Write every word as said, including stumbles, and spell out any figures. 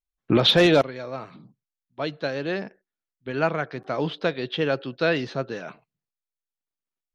Lasaigarria da, baita ere belarrak eta uztak etxeratuta izatea.